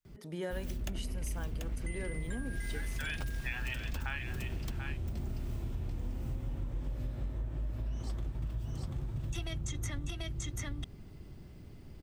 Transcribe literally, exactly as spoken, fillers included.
Bir ara gitmiştin sanki, hatırlıyorum. Yine mi gideceksin? Evet, yani evet, her yani her... Temet tutum, temet tutum.